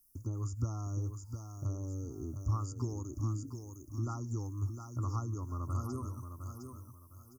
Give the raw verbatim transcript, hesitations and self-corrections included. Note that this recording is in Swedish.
Knäråsberg, eh, på hans gård i Lajom, eller Hajom eller vad